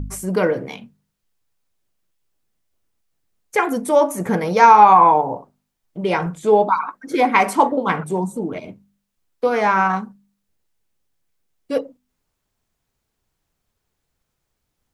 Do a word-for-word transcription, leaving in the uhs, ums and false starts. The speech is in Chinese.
十个人呢、欸。这样子桌子可能要两桌吧，而且还凑不满桌数嘞。对啊，对